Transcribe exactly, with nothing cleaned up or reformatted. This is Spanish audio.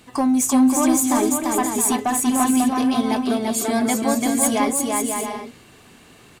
Comisión Forestal participa activamente en la promoción de potencial